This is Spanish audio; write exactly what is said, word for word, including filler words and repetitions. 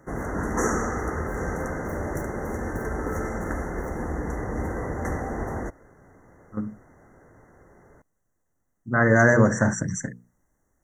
Dale, dale, pues ya, ya, ya.